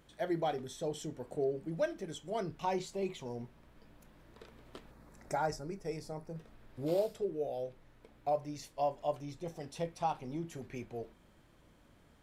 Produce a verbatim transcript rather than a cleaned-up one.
Everybody was so super cool. We went into this one high stakes room. Guys, let me tell you something. Wall to wall of these of, of these different TikTok and YouTube people.